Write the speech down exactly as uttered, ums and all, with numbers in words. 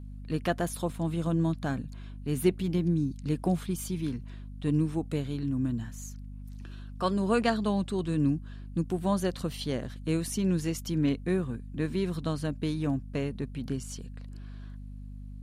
les catastrophes environnementales, les épidémies, les conflits civils, de nouveaux périls nous menacent. Quand nous regardons autour de nous, nous pouvons être fiers et aussi nous estimer heureux de vivre dans un pays en paix depuis des siècles.